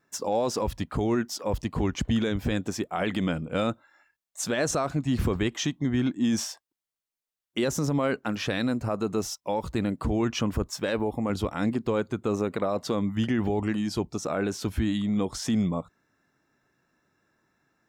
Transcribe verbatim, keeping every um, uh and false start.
aus auf die Colts, auf die Colts-Spieler im Fantasy allgemein. Ja. Zwei Sachen, die ich vorweg schicken will, ist, erstens einmal, anscheinend hat er das auch den Colts schon vor zwei Wochen mal so angedeutet, dass er gerade so am Wiggelwoggel ist, ob das alles so für ihn noch Sinn macht.